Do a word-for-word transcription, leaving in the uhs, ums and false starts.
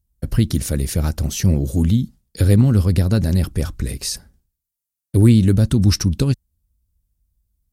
Appris qu'il fallait faire attention au roulis, Raymond le regarda d'un air perplexe. « Oui, le bateau bouge tout le temps.